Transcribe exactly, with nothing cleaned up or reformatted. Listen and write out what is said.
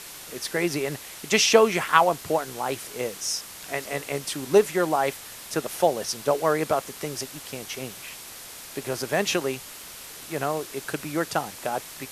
It's crazy. And it just shows you how important life is. And, and, and to live your life to the fullest. And don't worry about the things that you can't change. Because eventually, you know, it could be your time. God